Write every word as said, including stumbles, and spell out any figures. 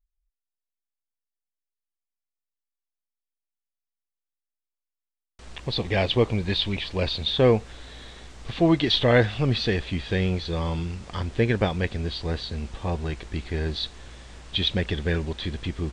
What's up, guys? Welcome to this week's lesson. So before we get started, let me say a few things. um, I'm thinking about making this lesson public, because just make it available to the people who